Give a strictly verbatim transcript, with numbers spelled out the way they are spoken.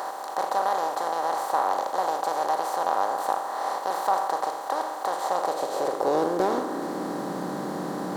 perché è una legge universale, la legge della risonanza, il fatto che tutto ciò che ci circonda